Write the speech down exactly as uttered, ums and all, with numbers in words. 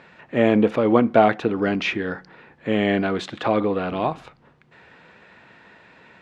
And if I went back to the wrench here and I was to toggle that off,